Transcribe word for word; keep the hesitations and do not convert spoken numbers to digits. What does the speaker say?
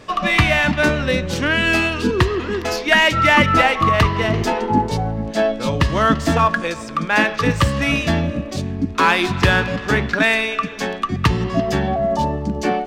Be heavenly truths, yeah, yeah, yeah, yeah, yeah. The works of His Majesty I done proclaim.